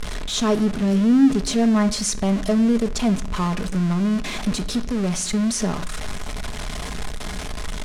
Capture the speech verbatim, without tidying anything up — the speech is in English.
Shah Ibrahim determined to spend only the tenth part of the money and to keep the rest to himself.